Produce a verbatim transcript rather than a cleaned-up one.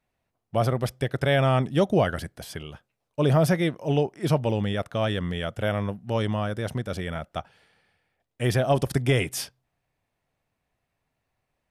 Vaan se rupesi tiedätkö, treenaamaan joku aika sitten sillä. Olihan sekin ollut ison volyymin jatkaa aiemmin ja treenannut voimaa ja ties mitä siinä, että ei se out of the gates.